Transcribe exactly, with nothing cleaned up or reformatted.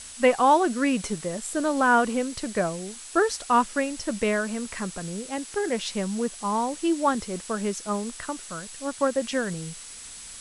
They all agreed to this and allowed him to go, first offering to bear him company and furnish him with all he wanted for his own comfort or for the journey.